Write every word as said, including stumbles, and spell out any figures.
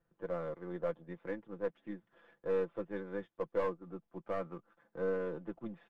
terá realidades diferentes, mas é preciso uh, fazer este papel de deputado uh, de conhecer